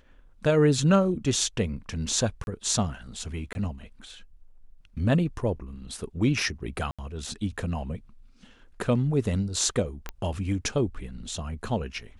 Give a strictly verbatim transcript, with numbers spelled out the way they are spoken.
There is no distinct and separate science of economics. Many problems that we should regard as economic come within the scope of utopian psychology.